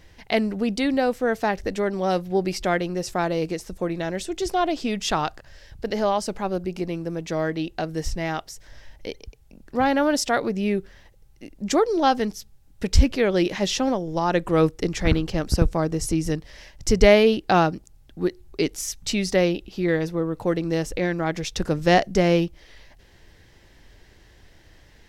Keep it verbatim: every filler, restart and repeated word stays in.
And we do know for a fact that Jordan Love will be starting this Friday against the 49ers, which is not a huge shock, but that he'll also probably be getting the majority of the snaps. Ryan, I want to start with you. Jordan Love in particularly has shown a lot of growth in training camp so far this season. Today, um, it's Tuesday here as we're recording this. Aaron Rodgers took a vet day.